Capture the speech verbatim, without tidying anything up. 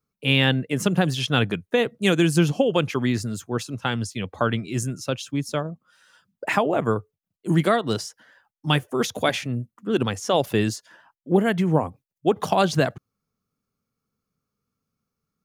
And and sometimes it's just not a good fit. You know, there's there's a whole bunch of reasons where sometimes, you know, parting isn't such sweet sorrow. However, regardless, my first question really to myself is, what did I do wrong? What caused that?